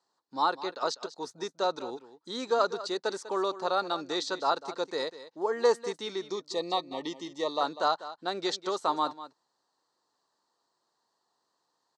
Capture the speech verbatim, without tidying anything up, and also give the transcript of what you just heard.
Market ಅಷ್ಟು ಕುಸ್ದಿತ್ತಾದ್ರೂ ಈಗ ಅದು ಚೇತರಿಸ್ಕೊಳ್ಳೋ ತರ ನಮ್ ದೇಶದ ಆರ್ಥಿಕತೆ ಒಳ್ಳೆ ಸ್ಥಿತಿಲಿದ್ದು ಚೆನ್ನಾಗಿ ನಡೀತಿದ್ಯಲ್ಲ ಅಂತ ನಂಗೆಷ್ಟೋ ಸಮಾಧಾನ.